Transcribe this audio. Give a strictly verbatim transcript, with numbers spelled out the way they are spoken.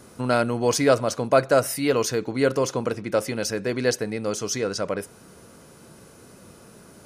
Una nubosidad más compacta, cielos cubiertos con precipitaciones débiles, tendiendo eso sí a desaparecer.